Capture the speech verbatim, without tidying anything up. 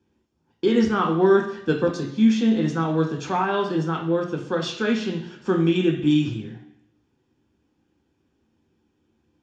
It is not worth the persecution. It is not worth the trials. It is not worth the frustration for me to be here.